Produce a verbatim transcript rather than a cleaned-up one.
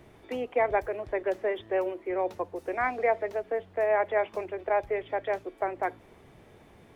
Chiar dacă nu se găsește un sirop făcut în Anglia, se găsește aceeași concentrație și aceeași substanță